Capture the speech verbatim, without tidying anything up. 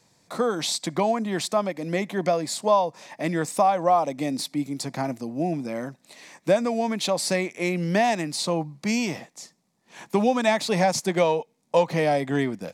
curse to go into your stomach and make your belly swell and your thigh rot. Again, speaking to kind of the womb there. Then the woman shall say, amen, and so be it. The woman actually has to go, okay, I agree with this.